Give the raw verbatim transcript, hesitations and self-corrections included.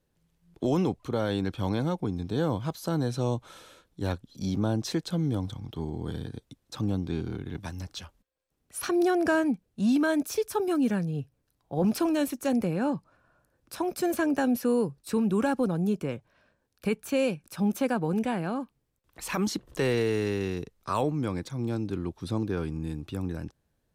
온 오프라인을 병행하고 있는데요. 합산해서 약 이만 칠천 명 정도의 청년들을 만났죠. 삼 년간 이만 칠천 명이라니 엄청난 숫자인데요. 청춘상담소 좀 놀아본 언니들, 대체 정체가 뭔가요? 삼십 대 아홉 명의 청년들로 구성되어 있는 비영리 단체.